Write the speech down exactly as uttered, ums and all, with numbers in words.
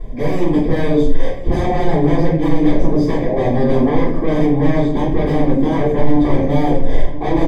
game because Carolina wasn't getting up to the second level. They weren't creating runs deeper down the field for him to attack.